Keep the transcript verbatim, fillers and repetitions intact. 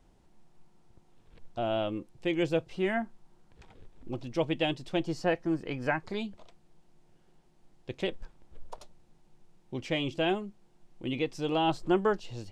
um, figures up here. I want to drop it down to twenty seconds exactly. The clip will change down. When you get to the last number, just